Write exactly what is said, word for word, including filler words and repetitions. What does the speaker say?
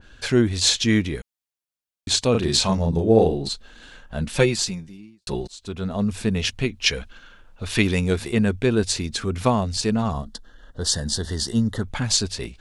through his studio. Studies hung on the walls, and facing the easel stood an unfinished picture, a feeling of inability to advance in art, a sense of his incapacity